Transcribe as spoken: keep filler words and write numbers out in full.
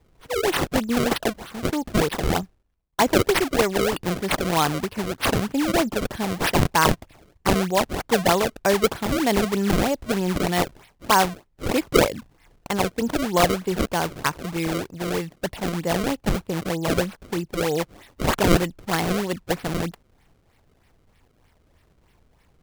The use of pastoral poetry. I think this would be a really interesting one because it's something that I've just kind of stepped back and watched develop over time, and even my opinions on it have shifted. And I think a lot of this does have to do with the pandemic. I think a lot of people started playing with different